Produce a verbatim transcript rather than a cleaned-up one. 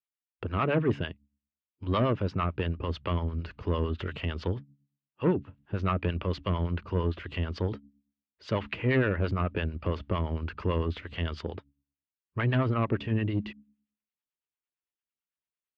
But not everything. Love has not been postponed, closed, or canceled. Hope has not been postponed, closed, or canceled. Self-care has not been postponed, closed, or canceled. Right now is an opportunity to